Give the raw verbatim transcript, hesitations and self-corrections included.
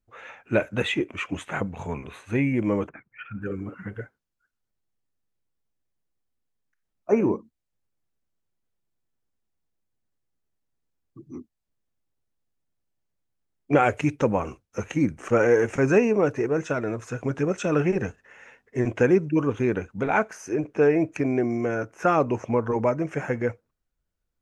لأ، ده شيء مش مستحب خالص، زي ما ما تحبّش حد يعمل معاك حاجة. أيوه. اهم. لأ أكيد طبعًا، أكيد. ف فزي ما تقبلش على نَفْسك ما تقبلش على غيرك. أنت ليه تضُر غيرك؟ بالعكس أنت يمكن لمّا تساعده في مرّة وبعدين في حاجة